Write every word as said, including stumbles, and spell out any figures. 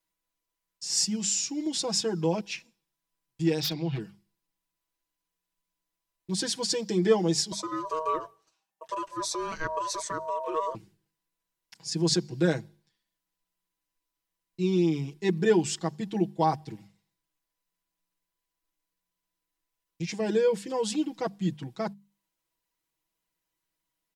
se o sumo sacerdote viesse a morrer. Não sei se você entendeu, mas se você não entendeu, eu queria que você abrisse a sua Bíblia. Se você puder, em Hebreus capítulo quatro, a gente vai ler o finalzinho do capítulo.